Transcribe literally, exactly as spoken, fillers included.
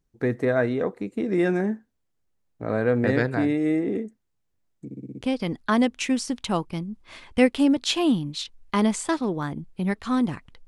O P T aí é o que queria, né? A galera É meio verdade. que. An unobtrusive token, there came a change, and a subtle one, in her conduct.